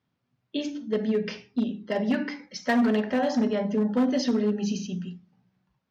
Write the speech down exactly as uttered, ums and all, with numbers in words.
East Dubuque y Dubuque están conectadas mediante un puente sobre el Misisipi.